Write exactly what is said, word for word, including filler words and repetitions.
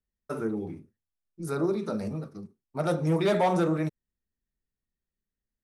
जरूरी, जरूरी तो नहीं, मतलब मतलब न्यूक्लियर बॉम्ब जरूरी नहीं।